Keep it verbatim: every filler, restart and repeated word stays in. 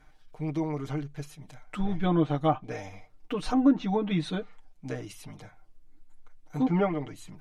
공동으로 설립했습니다. 두 변호사가? 네. 또 상근 직원도 있어요? 네, 있습니다. 한 두 명 정도 있습니다.